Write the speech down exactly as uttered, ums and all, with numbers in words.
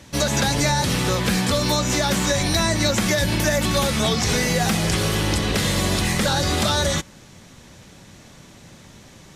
Extrañando, como si hacen años que te conocía. Tal parece